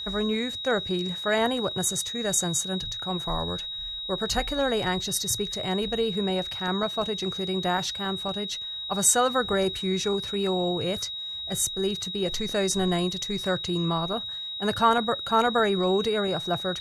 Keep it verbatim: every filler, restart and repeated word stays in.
have renewed their appeal for any witnesses to this incident to come forward. We're particularly anxious to speak to anybody who may have camera footage, including dash cam footage, of a silver grey Peugeot three thousand eight. It's believed to be a two thousand nine to two thousand thirteen model in the Conor- Connerbury Road area of Lifford,